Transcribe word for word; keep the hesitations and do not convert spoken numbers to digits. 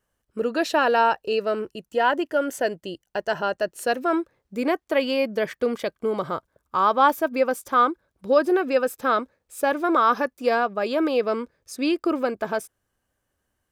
मृगशाला एवम् इत्यादिकं सन्ति अतः तत्सर्वं दिनत्रये द्रष्टुं शक्नुमः आवासव्यवस्थां भोजनव्यवस्थां सर्वमाहत्य वयमेवं स्वीकुर्वन्तः स्तः